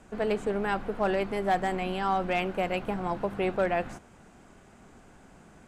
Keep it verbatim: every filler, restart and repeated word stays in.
पहले शुरू में आपके फॉलो इतने ज़्यादा नहीं है और ब्रांड कह रहा है कि हम आपको फ्री प्रोडक्ट्स